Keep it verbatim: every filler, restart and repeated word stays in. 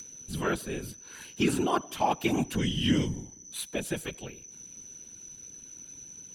verses, he's not talking to you specifically.